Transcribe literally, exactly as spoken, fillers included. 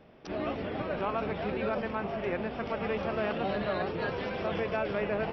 डलरको खेती गर्ने मान्छेले हेर्न सक्छ कति रहेछ ल हेर्नुहोस् सबै दाजुभाइ